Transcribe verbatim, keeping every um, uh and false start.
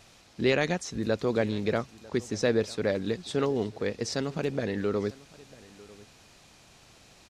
Le ragazze della toga nigra, queste cyber sorelle, sono ovunque e sanno fare bene il loro mestiere.